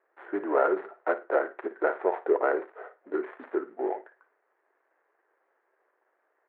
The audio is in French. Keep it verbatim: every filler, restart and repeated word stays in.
suédoises attaquent la forteresse de Sisselbourg.